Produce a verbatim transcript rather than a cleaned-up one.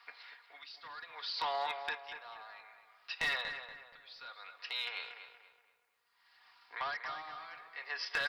We'll be starting with Psalm fifty-nine, ten through seventeen. My God, in His steadfast